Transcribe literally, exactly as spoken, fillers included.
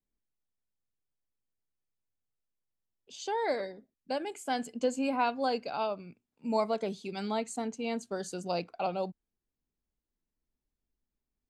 Sure. That makes sense. Does he have like um more of like a human-like sentience versus like I don't know.